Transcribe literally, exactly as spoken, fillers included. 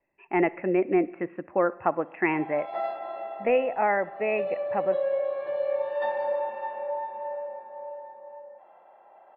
and a commitment to support public transit. They are big public